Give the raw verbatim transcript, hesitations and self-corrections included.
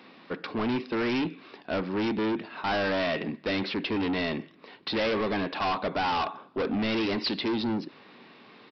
twenty-three of Reboot Higher Ed, and thanks for tuning in. Today we're going to talk about what many institutions